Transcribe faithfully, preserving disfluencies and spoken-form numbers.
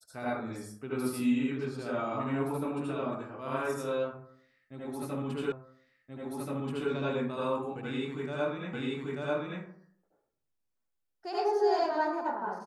carnes, pero sí, pues, o sea, a mí me gusta mucho la bandeja paisa, me gusta mucho, me gusta mucho el calentado con perico y carne, perico y carne. ¿Qué es eso de bandeja paisa?